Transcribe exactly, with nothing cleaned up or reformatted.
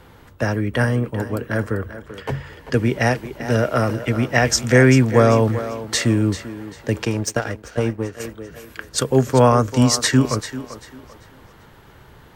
battery dying or whatever, the react the um it reacts very well to the games that I play with. So overall, these two are